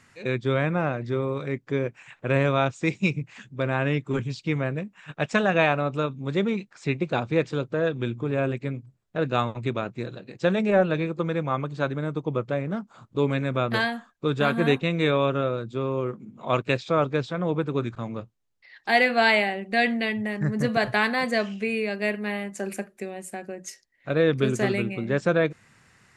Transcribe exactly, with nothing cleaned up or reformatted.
अ, जो है ना, जो एक रहवासी बनाने की कोशिश की मैंने। अच्छा लगा यार, मतलब मुझे भी सिटी काफी अच्छा लगता है बिल्कुल यार, लेकिन यार गांव की बात ही अलग है। चलेंगे यार, लगेगा तो मेरे मामा की शादी मैंने तो को बताई ना, दो महीने बाद है। हाँ तो हाँ जाके हाँ। देखेंगे, और जो ऑर्केस्ट्रा ऑर्केस्ट्रा ना वो भी तो को दिखाऊंगा। अरे वाह यार, डन डन डन, मुझे बताना जब भी, अगर मैं चल सकती हूँ ऐसा कुछ। अरे तो बिल्कुल चलेंगे। बिल्कुल, जैसा रहेगा